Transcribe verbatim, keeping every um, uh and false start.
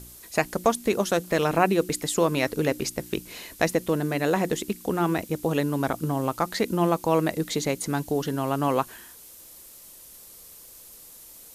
Sähköpostiosoitteella radio piste suomi ät yle piste fi tai sitten tuonne meidän lähetysikkunaamme ja puhelinnumero nolla kaksi nolla kolme yksi seitsemän kuusi nolla nolla.